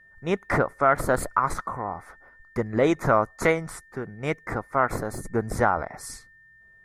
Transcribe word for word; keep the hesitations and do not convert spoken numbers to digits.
Nitke versus Ashcroft, then later changed to Nitke versus Gonzalez.